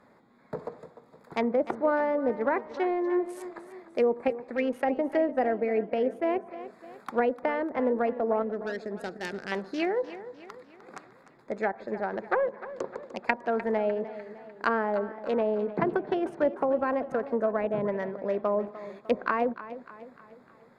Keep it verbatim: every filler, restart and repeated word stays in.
And this one, the directions, they will pick three sentences that are very basic, write them, and then write the longer versions of them on here. The directions are on the front. I kept those in a uh, in a pencil case with holes on it so it can go right in and then labeled. If I